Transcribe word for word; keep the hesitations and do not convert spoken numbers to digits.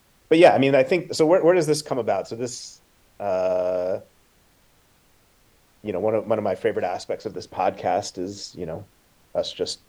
but yeah, I mean, I think so. Where where does this come about? So this, uh, you know, one of one of my favorite aspects of this podcast is, you know, us just